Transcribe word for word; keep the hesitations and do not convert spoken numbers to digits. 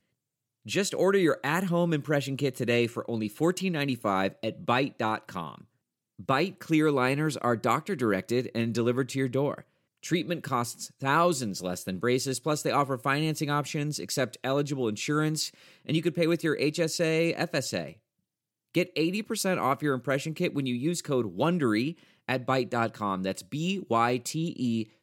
Just order your at-home impression kit today for only fourteen ninety-five at Byte dot com. Byte clear liners are doctor-directed and delivered to your door. Treatment costs thousands less than braces, plus they offer financing options, accept eligible insurance, and you could pay with your H S A, F S A. Get eighty percent off your impression kit when you use code WONDERY at Byte dot com. That's B Y T E